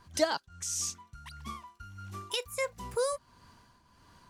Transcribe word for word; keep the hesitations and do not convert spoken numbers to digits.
ducks. It's a poop